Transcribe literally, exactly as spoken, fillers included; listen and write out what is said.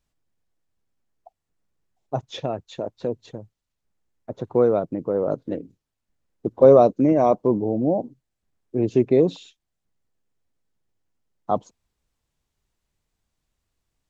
अच्छा अच्छा अच्छा अच्छा। अच्छा कोई बात नहीं, कोई बात नहीं। तो कोई बात नहीं, आप घूमो ऋषिकेश। आप